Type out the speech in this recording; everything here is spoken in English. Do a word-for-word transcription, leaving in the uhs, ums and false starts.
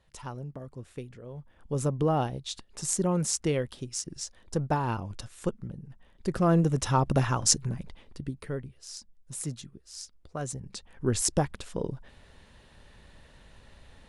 Talon Barkilphedro was obliged to sit on staircases, to bow to footmen, to climb to the top of the house at night, to be courteous, assiduous, pleasant, respectful.